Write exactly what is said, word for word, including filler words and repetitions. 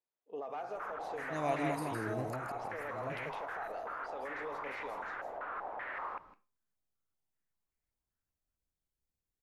La base pot ser una No, vale, pasta no, no, o no. pasta de galeta aixafada, segons les versions.